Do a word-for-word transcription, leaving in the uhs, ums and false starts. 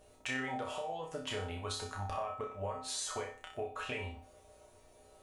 During the whole of the journey was the compartment once swept or clean?